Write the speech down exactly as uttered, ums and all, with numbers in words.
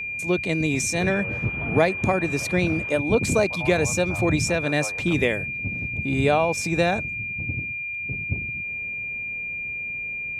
Look in the center right part of the screen. It looks like you got a seven forty-seven S P there. Y'all see that?